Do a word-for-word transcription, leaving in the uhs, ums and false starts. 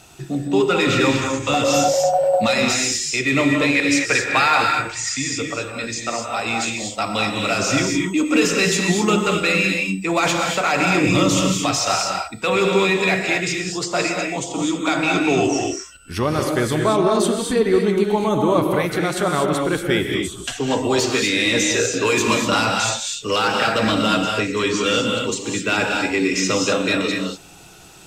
com toda a legião de fãs, mas ele não tem esse preparo que precisa para administrar um país com o tamanho do Brasil. E o presidente Lula também, eu acho que traria um ranço do passado. Então eu estou entre aqueles que gostariam de construir um caminho novo. Jonas fez um balanço do período em que comandou a Frente Nacional dos Prefeitos. Foi uma boa experiência, dois mandatos. Lá cada mandato tem dois anos, possibilidade de reeleição de apenas